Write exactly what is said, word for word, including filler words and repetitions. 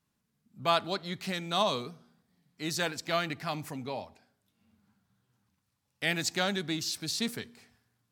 But what you can know is that it's going to come from God. And it's going to be specific.